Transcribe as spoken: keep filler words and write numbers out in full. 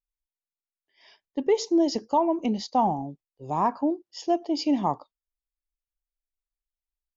De bisten lizze kalm yn 'e stân, de waakhûn sliept yn syn hok.